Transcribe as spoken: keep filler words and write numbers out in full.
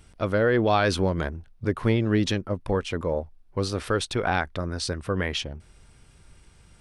A very wise woman, the Queen Regent of Portugal, was the first to act on this information.